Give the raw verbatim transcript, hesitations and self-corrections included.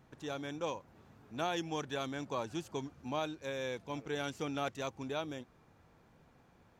ti amen do na i morde amen quoi juste comme mal euh, compréhension na ti akunde amen